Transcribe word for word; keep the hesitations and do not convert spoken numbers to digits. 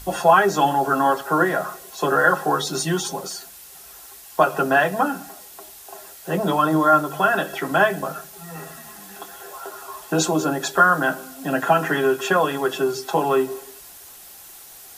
no-fly zone over North Korea, so their Air Force is useless. But the magma, they can go anywhere on the planet through magma. This was an experiment in a country, Chile, which is totally